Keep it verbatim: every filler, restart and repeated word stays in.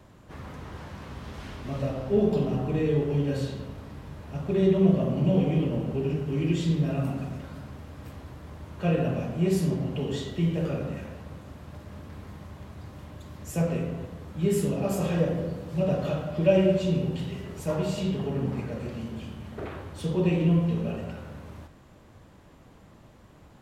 また多くの悪霊を追い出し、悪霊どもが物を言うのをお許しにならなかった。彼らはイエスのことを知っていたからである。さて、イエスは朝早く、まだ暗いうちに起きて、寂しいところに出かけていき、そこで祈っておられた。